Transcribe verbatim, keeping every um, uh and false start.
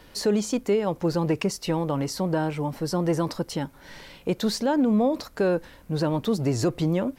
solliciter en posant des questions dans les sondages ou en faisant des entretiens. Et tout cela nous montre que nous avons tous des opinions,